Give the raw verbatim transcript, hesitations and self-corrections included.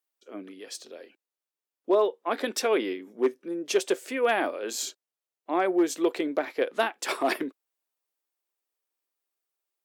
only yesterday. Well, I can tell you, within just a few hours, I was looking back at that time